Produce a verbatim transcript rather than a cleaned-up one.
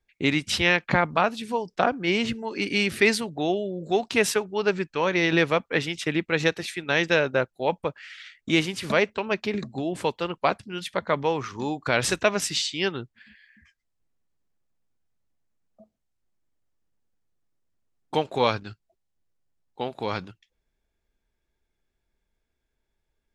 Ele tinha acabado de voltar mesmo e, e fez o gol, o gol que ia ser o gol da vitória e levar a gente ali para as retas finais da, da Copa. E a gente vai e toma aquele gol, faltando quatro minutos para acabar o jogo, cara. Você tava assistindo? Concordo, concordo.